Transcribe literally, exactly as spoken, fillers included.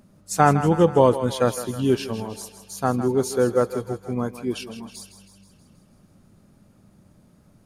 صندوق بازنشستگی شماست. صندوق ثروت حکومتی شماست.